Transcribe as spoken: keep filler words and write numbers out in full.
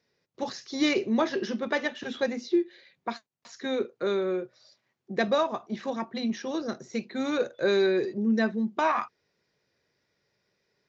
pour ce qui est, moi, je ne peux pas dire que je sois déçue parce que, euh, d'abord, il faut rappeler une chose, c'est que euh, nous n'avons pas